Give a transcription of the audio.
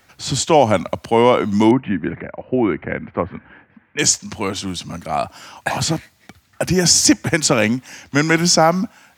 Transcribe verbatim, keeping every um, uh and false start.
Så står han og prøver emoji, hvilket jeg overhovedet ikke kan. Står sådan, næsten prøver at se ud, som han græder. Og så, og det er simpelthen så ringe. Men med det samme,